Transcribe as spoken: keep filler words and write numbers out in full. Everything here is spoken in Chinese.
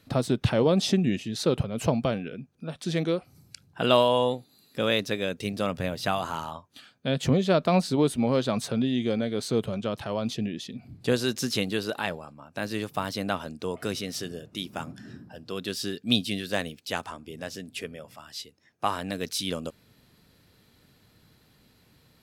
他是台湾轻旅行社团的创办人。来，志贤哥。Hello， 各位这个听众的朋友，下午好。哎，请问一下，当时为什么会想成立一个那个社团叫台湾轻旅行？就是之前就是爱玩嘛，但是就发现到很多各县市的地方，很多就是秘境就在你家旁边，但是你却没有发现，包含那个基隆的。